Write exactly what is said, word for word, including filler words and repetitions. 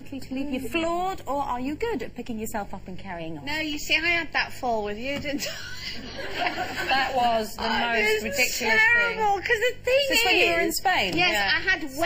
To leave you flawed, or are you good at picking yourself up and carrying on? No, you see, I had that fall with you, didn't I? That was the oh, most ridiculous terrible, thing. Because the thing is, is when you were in Spain. Yes, yeah. I had.